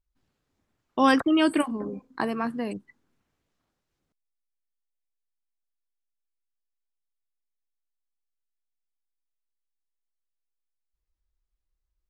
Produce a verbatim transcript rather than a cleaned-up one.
O él tenía otro hobby, además de él.